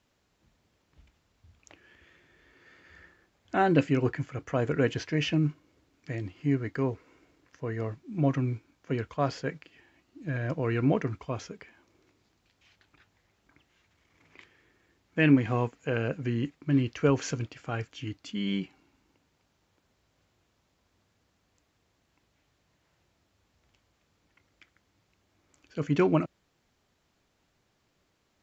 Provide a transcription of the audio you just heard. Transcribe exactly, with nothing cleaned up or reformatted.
And if you're looking for a private registration, then here we go for your modern, for your classic uh, or your modern classic. Then we have uh, the Mini twelve seventy-five G T. So if you don't want